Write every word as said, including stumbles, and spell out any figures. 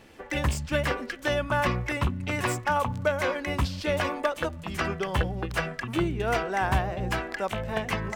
Strange, they might think it's a burning shame, but the people don't realize the pangs